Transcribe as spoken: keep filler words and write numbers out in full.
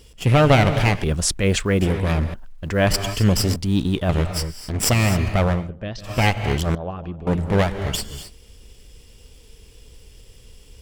She held out a copy of a space radiogram, addressed to Missus D E Everett, and signed by one of the best factors on the lobby board of directors.